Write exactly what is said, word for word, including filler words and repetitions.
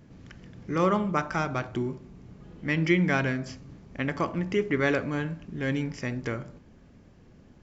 Lorong Bakar Batu Mandarin Gardens and Cognitive Development Learning Centre